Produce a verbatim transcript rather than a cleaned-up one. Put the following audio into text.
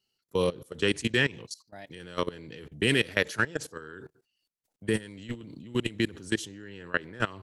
for, for J T Daniels. Right. You know, and if Bennett had transferred, then you, you wouldn't be in the position you're in right now.